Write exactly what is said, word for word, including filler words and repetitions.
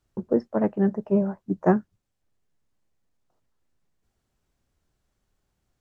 pues para que no te quede bajita.